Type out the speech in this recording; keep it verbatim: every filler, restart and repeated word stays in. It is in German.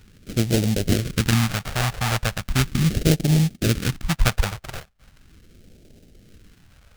sowohl in der Organisation von Reparaturveranstaltungen als auch Zugfahrten.